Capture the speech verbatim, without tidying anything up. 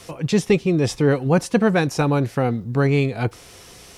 Just thinking this through, what's to prevent someone from bringing a